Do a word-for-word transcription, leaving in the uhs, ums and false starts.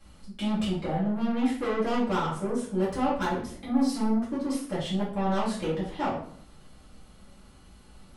The duty done, we refilled our glasses, lit our pipes, and resumed the discussion upon our state of health.